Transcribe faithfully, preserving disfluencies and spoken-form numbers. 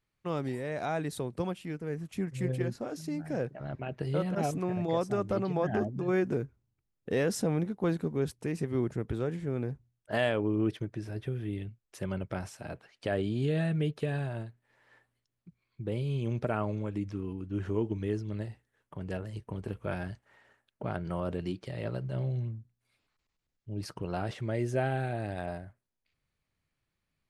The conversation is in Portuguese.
Nome é Alisson, toma tiro também. Tiro, tiro, tiro. É só assim, cara. Ela mata Ela tá geral, no cara. Quer modo, ela tá saber no de modo nada. doida. Essa é a única coisa que eu gostei. Você viu o último episódio, viu, né? É, o último episódio eu vi semana passada. Que aí é meio que a bem um pra um ali do, do jogo mesmo, né? Quando ela encontra com a, com a Nora ali, que aí ela dá um, um esculacho, mas a